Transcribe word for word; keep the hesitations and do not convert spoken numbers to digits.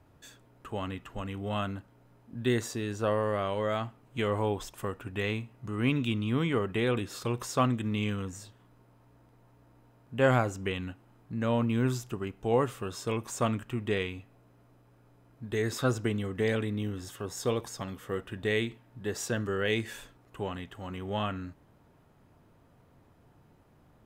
twenty twenty-one. This is Aurora Aura, your host for today, bringing you your daily Silksong news. There has been no news to report for Silksong today. This has been your daily news for Silksong for today, December eighth, twenty twenty-one.